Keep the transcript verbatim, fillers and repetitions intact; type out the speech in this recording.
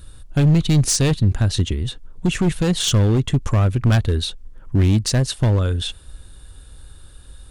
omitting certain passages which refer solely to private matters, reads as follows.